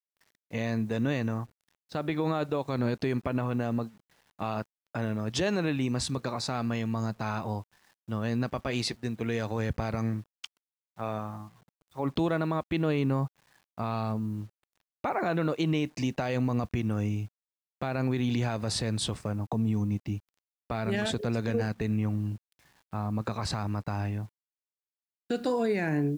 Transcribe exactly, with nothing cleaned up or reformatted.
And ano eh, no? Sabi ko nga, Doc, ano, ito yung panahon na mag, uh, ano, no, generally, mas magkakasama yung mga tao. No? And napapaisip din tuloy ako eh, parang, uh, sa kultura ng mga Pinoy, no? Um, parang ano, no, innately tayong mga Pinoy, parang we really have a sense of ano community. Parang yeah, gusto talaga true. natin yung uh, magkakasama tayo. Totoo yan.